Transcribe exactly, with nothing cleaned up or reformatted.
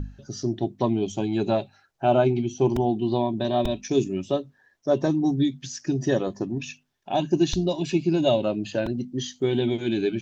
kısım toplamıyorsan ya da herhangi bir sorun olduğu zaman beraber çözmüyorsan zaten bu büyük bir sıkıntı yaratırmış. Arkadaşın da o şekilde davranmış, yani gitmiş böyle böyle demiş.